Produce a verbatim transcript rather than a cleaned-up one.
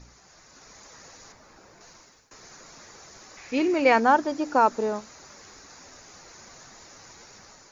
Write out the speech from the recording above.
фильмы леонардо ди каприо